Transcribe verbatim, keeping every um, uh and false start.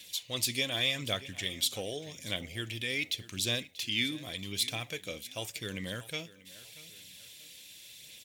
Once again, I am Doctor James Cole, and I'm here today to present to you my newest topic of healthcare in America.